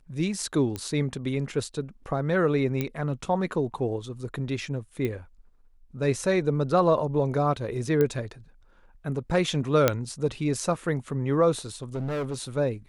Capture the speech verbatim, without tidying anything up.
These schools seem to be interested primarily in the anatomical cause of the condition of fear. They say the medulla oblongata is irritated, and the patient learns that he is suffering from neurosis of the nervus vague.